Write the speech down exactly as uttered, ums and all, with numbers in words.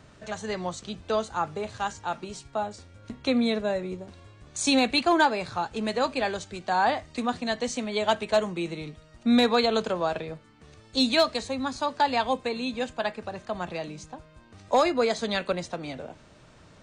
clase de mosquitos, abejas, avispas. Qué mierda de vida. Si me pica una abeja y me tengo que ir al hospital, tú imagínate si me llega a picar un vidril. Me voy al otro barrio. Y yo, que soy masoca, le hago pelillos para que parezca más realista. Hoy voy a soñar con esta mierda.